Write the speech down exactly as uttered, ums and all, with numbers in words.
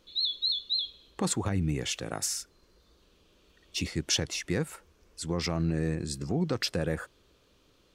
Posłuchajmy jeszcze raz. Cichy przedśpiew złożony z dwóch do czterech